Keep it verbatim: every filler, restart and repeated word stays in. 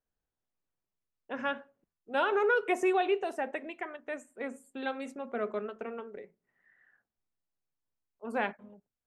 Ajá. No, no, no, que es igualito, o sea, técnicamente es, es lo mismo, pero con otro nombre. O sea.